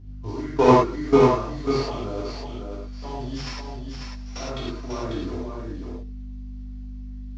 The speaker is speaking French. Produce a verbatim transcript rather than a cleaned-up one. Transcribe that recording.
rue Paul Hugon, deux cent neuf, cent dix, cent dix, Sainte-Foy-Lyon.